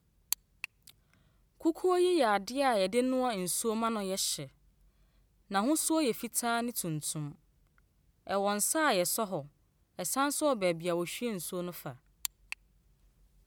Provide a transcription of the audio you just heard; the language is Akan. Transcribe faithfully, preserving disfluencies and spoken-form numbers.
Kukuo yi yɛ adeɛ a yɛde noa nsuo ma no yɛ hye. N'ahosuo yɛ fitaa ne tuntum. Ɛwɔ nsa a yɛsɔ hɔ, ɛsan so wɔ baabi a wɔhwie nsuo no fa.